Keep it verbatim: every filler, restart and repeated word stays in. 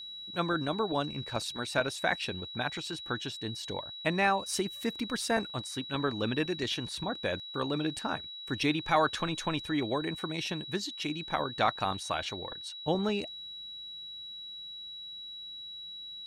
number number one in customer satisfaction with mattresses purchased in-store. And now, save fifty percent on Sleep Number limited edition smart bed for a limited time. For J D Power twenty twenty-three award information, visit j d power dot com slash awards. Only